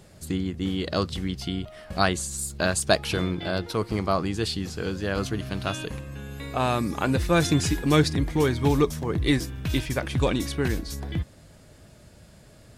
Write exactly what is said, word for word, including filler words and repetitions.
the the L G B T I uh, spectrum uh, talking about these issues. So it was, yeah, it was really fantastic. Um, and the first thing most employers will look for is if you've actually got any experience.